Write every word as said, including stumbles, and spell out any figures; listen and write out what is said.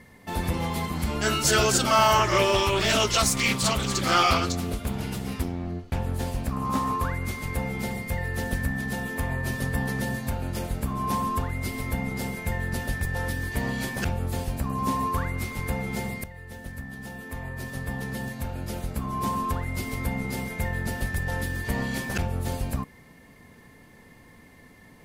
Until tomorrow, he'll just keep talking to God.